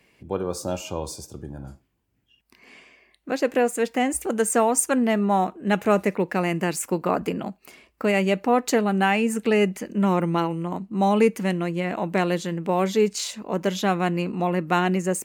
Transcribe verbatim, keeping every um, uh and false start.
Bolje vas našao, sestra Biljana. Vaše preosveštenstvo, da se osvrnemo na proteklu kalendarsku godinu, koja je počela na izgled normalno. Molitveno je obeležen Božić, održavani molebani za